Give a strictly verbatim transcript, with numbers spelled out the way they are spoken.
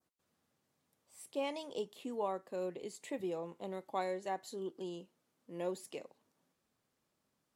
Scanning a Q R code is trivial and requires absolutely no skill.